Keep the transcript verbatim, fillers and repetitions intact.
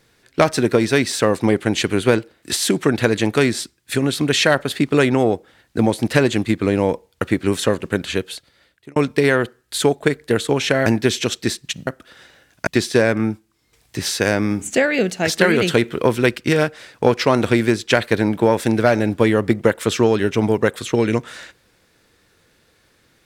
Lots of the guys I served my apprenticeship as well, super intelligent guys. If you know, some of the sharpest people I know, the most intelligent people I know are people who've served apprenticeships. You know, they are so quick, they're so sharp, and there's just this this um this um stereotype stereotype really. Of like, yeah, oh, throw on the high-vis jacket and go off in the van and buy your big breakfast roll, your jumbo breakfast roll, you know.